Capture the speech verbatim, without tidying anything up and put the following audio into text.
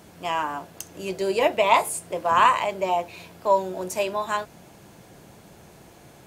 nga you do your best, diba? And then kung unsay mo hang